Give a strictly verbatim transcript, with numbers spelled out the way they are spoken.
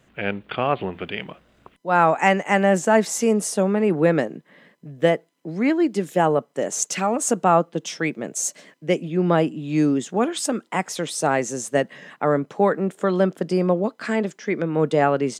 and cause lymphedema. Wow. And, and as I've seen so many women that really develop this, tell us about the treatments that you might use. What are some exercises that are important for lymphedema? What kind of treatment modalities